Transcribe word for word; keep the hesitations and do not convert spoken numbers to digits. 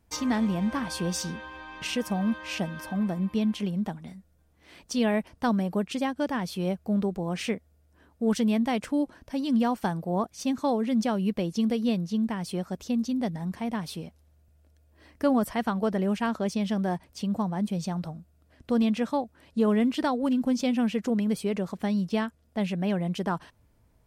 西南联大学习，师从沈从文、边之琳等人，继而到美国芝加哥大学攻读博士。五十年代初，他应邀返国，先后任教于北京的燕京大学和天津的南开大学。跟我采访过的流沙河先生的情况完全相同。多年之后，有人知道邬宁坤先生是著名的学者和翻译家，但是没有人知道